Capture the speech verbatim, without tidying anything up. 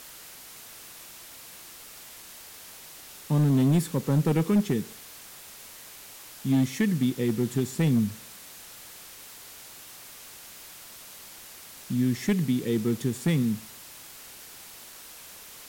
On není schopen to dokončit. You should be able to sing. You should be able to sing.